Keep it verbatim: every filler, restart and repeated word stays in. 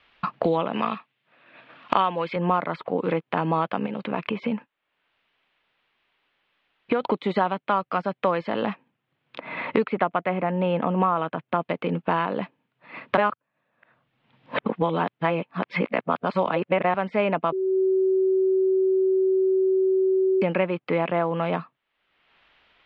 kuolemaa. Aamuisin marraskuu yrittää maata minut väkisin. Jotkut sysäävät taakkaansa toiselle. Yksi tapa tehdä niin on maalata tapetin päälle. Tai suvulla tai sitten tasoai verävän seinäpaperin revittyjä reunoja.